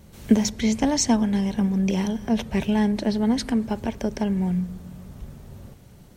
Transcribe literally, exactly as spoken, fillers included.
Després de la Segona Guerra Mundial, els parlants es van escampar per tot el món.